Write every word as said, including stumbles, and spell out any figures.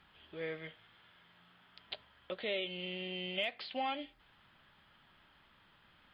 wherever. Okay, next one.